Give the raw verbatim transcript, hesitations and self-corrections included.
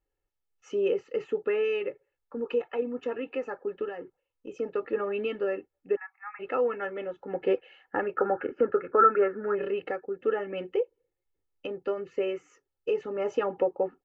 Sí, es es súper, como que hay mucha riqueza cultural y siento que uno viniendo del de Latinoamérica, bueno, al menos como que a mí como que siento que Colombia es muy rica culturalmente, entonces eso me hacía un poco